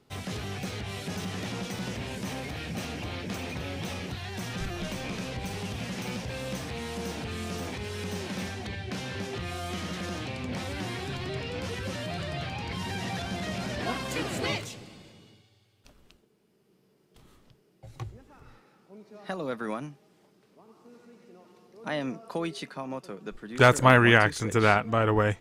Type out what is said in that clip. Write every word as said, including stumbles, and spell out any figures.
Hello everyone. I am Koichi Kawamoto, the producer. That's my reaction to that, by the way.